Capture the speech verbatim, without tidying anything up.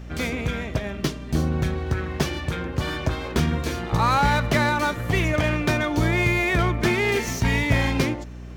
I've got a feeling